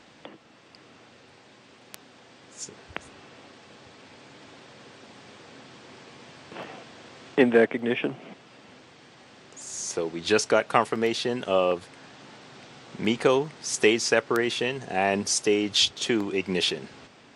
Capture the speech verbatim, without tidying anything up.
Invecognition. So we just got confirmation of MECO stage separation and stage two ignition.